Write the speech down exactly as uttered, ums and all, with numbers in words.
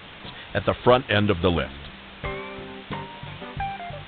at the front end of the lift.